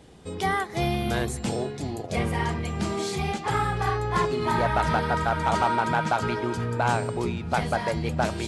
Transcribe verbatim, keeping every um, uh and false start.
carré, mince rond ou rond. Des abeilles couchées, papa, papa. Il y a papa, papa, papa, maman, barbidou, barbouille, barbabelle et barbidou.